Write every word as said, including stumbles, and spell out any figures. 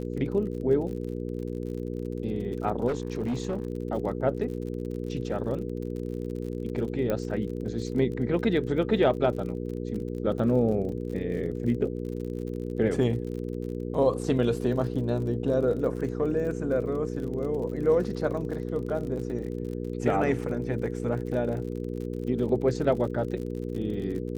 frijol, huevo, eh, arroz, chorizo, aguacate, chicharrón y creo que hasta ahí. No sé si me, creo que lle- creo que lleva plátano, sí, plátano eh, frito, creo. Sí. Oh, sí, me lo estoy imaginando. Y claro, los frijoles, el arroz y el huevo. Y luego el chicharrón que es crocante, sí. Sí, Claro. una diferencia de texturas clara. Y luego pues el aguacate, eh,